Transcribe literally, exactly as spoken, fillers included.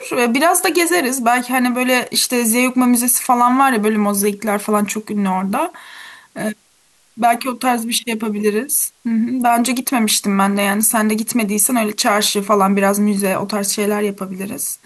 Ve biraz da gezeriz. Belki hani böyle işte Zeugma Müzesi falan var ya, böyle mozaikler falan çok ünlü orada. Ee, belki o tarz bir şey yapabiliriz. Hı hı. Daha önce gitmemiştim ben de, yani sen de gitmediysen öyle çarşı falan, biraz müze, o tarz şeyler yapabiliriz.